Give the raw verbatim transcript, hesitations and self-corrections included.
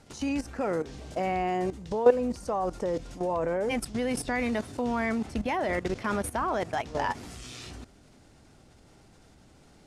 cheese curd and boiling salted water. It's really starting to form together to become a solid like that.